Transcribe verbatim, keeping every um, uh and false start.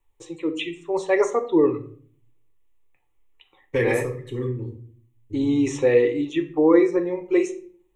assim, que eu tive foi um Sega Saturno. Pega né? Saturno. Isso, é. E depois ali um PlayStation.